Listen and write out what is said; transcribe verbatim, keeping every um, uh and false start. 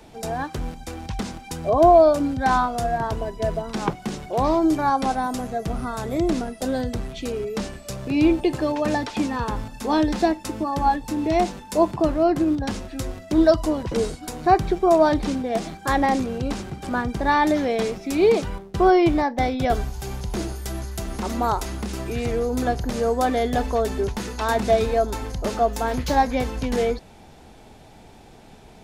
ఓం రామ రామ జపహ ఓం రామ రామ జపహ అని మంటలు ఇచ్చి ఇంటికి ఎవరొచ్చినా వాళ్ళు చచ్చిపోవాల్సిందే, ఒక్కరోజు ఉండొచ్చు ఉండకూడదు చచ్చిపోవాల్సిందే అనని మంత్రాలు వేసి పోయిన దయ్యం. అమ్మ ఈ రూమ్లకు ఎవరు వెళ్ళకూడదు. ఆ దయ్యం ఒక మంత్ర జట్టి వేసి